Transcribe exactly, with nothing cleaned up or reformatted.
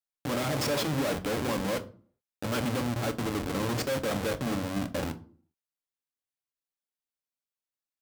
when I have sessions where I don't want what, I might be done hyper with the and stuff, but I'm definitely um,